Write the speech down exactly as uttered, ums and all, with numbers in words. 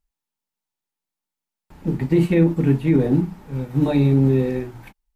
Gdy się urodziłem, w moim